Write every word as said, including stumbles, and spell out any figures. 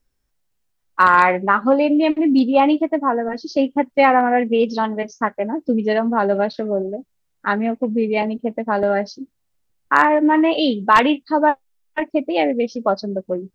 আর না হলে এমনি আমি বিরিয়ানি খেতে ভালোবাসি, সেই ক্ষেত্রে আর আমার ভেজ নন ভেজ থাকে না, তুমি যেরকম ভালোবাসো বললে আমিও খুব বিরিয়ানি খেতে ভালোবাসি। আর মানে এই বাড়ির খাবার খেতেই আমি বেশি পছন্দ করি।